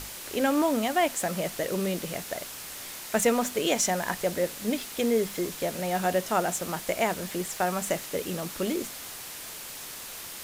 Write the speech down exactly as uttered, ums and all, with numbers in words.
inom många verksamheter och myndigheter. Fast jag måste erkänna att jag blev mycket nyfiken när jag hörde talas om att det även finns farmaceuter inom polis.